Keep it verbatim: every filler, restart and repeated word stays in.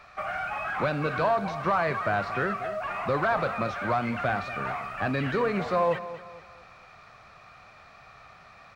When the dogs drive faster, the rabbit must run faster, and in doing so,